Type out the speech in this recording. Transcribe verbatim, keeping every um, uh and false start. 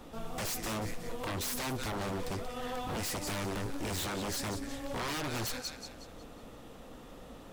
están constantemente visitando y realizan largas